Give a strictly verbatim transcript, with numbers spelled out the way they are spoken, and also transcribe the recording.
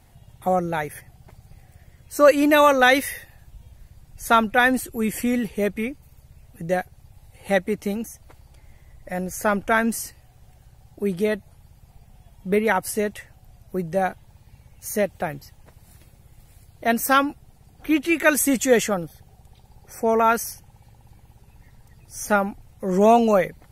our life. So in our life, sometimes we feel happy with the happy things, and sometimes we get very upset with the sad times, and some critical situations follow us some wrong way.